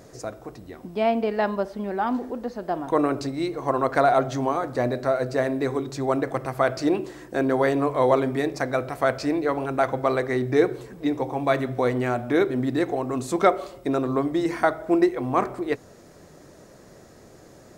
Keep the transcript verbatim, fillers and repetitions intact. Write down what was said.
sad quotidien jayde lamba suñu lamb uddata dama ko non tigi hono kala aljuma jande jande holiti wonde ko tafatin ne wayno walla mbiyen tagal tafatin yo nganda ko Balla Gaye deux din ko combat Boy Niang deux be mbide ko on don suka ina no lombi hakkunde martu e